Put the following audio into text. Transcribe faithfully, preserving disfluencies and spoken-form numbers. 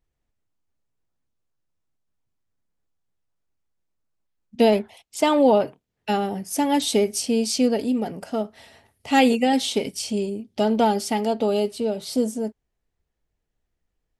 对，像我呃上个学期修的一门课，他一个学期短短三个多月就有四次。